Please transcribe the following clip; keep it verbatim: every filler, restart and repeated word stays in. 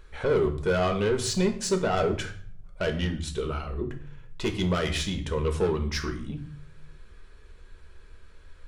Hope there are no snakes about, I mused aloud, taking my seat on a fallen tree.